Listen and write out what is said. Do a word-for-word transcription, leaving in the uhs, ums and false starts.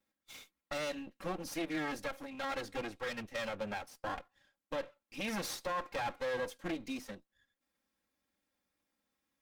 And Colton Sceviour is definitely not as good as Brandon Tanev in that spot. But he's a stopgap there that's pretty decent.